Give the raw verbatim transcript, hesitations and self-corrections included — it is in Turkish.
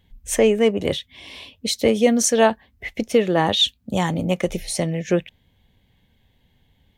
sayılabilir. İşte yanı sıra Jüpiter'ler, yani negatif üzerine rüt